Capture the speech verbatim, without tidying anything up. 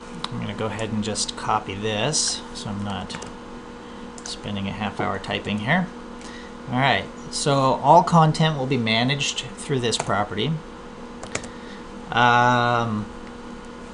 I'm going to go ahead and just copy this so I'm not spending a half hour typing here. Alright, so all content will be managed through this property. Um,